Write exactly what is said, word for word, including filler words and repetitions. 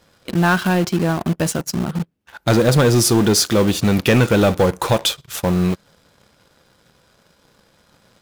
nachhaltiger und besser zu machen? Also erstmal ist es so, dass, glaube ich, ein genereller Boykott von